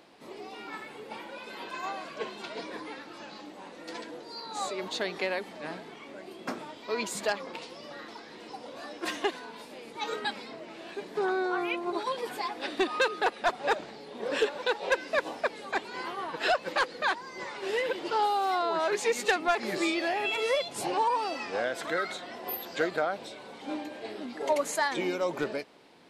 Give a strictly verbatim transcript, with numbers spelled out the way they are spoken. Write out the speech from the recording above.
See him try and get out now. Oh, he's stuck. Oh, how's your stomach feeling? It's small. Yeah, it's good. It's straight out. Awesome. Do your own grip it.